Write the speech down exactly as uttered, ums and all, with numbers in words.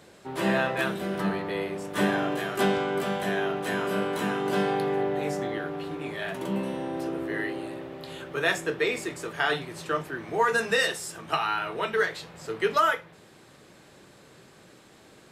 Down, down, three bass, down, down, down, down, down. Basically, we're repeating that to the very end. But that's the basics of how you can strum through more than this by One Direction. So good luck!